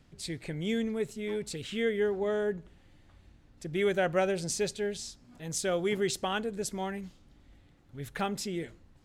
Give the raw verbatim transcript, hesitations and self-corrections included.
to commune with you, to hear your word, to be with our brothers and sisters. And so we've responded this morning. We've come to you.